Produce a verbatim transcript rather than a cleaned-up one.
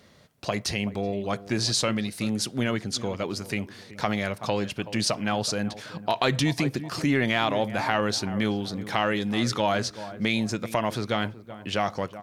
play team ball. Like, there's just so many things. We know we can score. That was the thing coming out of college, but do something else. And I do think that clearing out of the Harris and Mills and Curry and these guys means that the front office is going, Jacques, like,